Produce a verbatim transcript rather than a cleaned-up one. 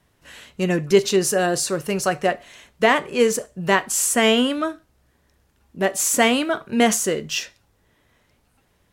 you know, ditches us or things like that. That is that same, that same message